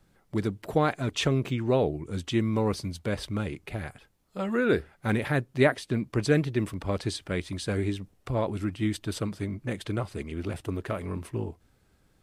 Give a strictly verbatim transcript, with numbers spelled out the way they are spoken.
with a quite a chunky role as Jim Morrison's best mate, Cat. Oh, really? And it had the accident prevented him from participating, so his part was reduced to something next to nothing. He was left on the cutting room floor.